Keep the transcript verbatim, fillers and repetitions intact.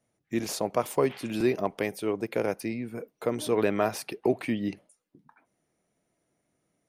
Ils sont parfois utilisés en peinture décorative, comme sur les masques Okuyi.